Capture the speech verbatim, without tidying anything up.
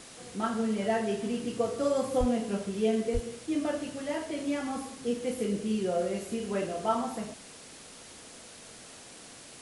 más vulnerable y crítico, todos son nuestros clientes, y en particular teníamos este sentido de decir, bueno, vamos a